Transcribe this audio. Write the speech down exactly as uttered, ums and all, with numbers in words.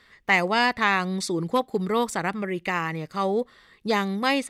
แต่ว่าทางศูนย์ควบคุมโรคสหรัฐอเมริกาเนี่ยเขายังไม่